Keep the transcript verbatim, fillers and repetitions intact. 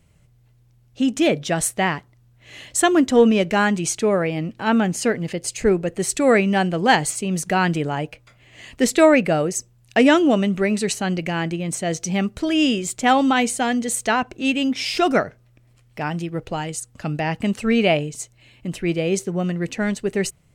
He did just that. Someone told me a Gandhi story, and I'm uncertain if it's true, but the story nonetheless seems Gandhi-like. The story goes, a young woman brings her son to Gandhi and says to him, "Please tell my son to stop eating sugar." Gandhi replies, "Come back in three days." In three days, the woman returns with her